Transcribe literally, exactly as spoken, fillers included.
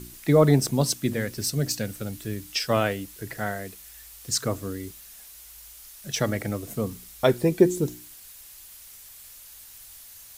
the audience must be there to some extent for them to try Picard, Discovery, and try to make another film. I think it's the